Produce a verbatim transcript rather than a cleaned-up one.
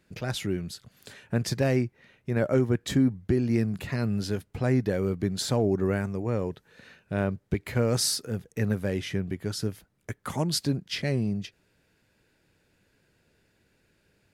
classrooms. And today, you know, over two billion cans of Play-Doh have been sold around the world um, because of innovation, because of a constant change